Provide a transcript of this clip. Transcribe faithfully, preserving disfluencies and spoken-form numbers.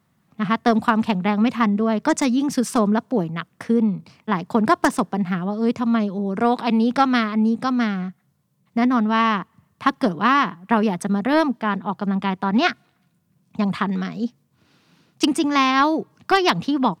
นะคะเติมความแข็งแรงไม่ทันด้วยก็จะยิ่งทรุดโทรมและป่วยหนักขึ้นหลายคนก็ประสบปัญหาว่าเอ้ยทำไมโอ้โรคอันนี้ก็มาอันนี้ก็มาแน่นอนว่าถ้าเกิดว่าเราอยากจะมาเริ่มการออกกำลังกายตอนเนี้ยยังทันไหมจริงๆแล้วก็อย่างที่บอก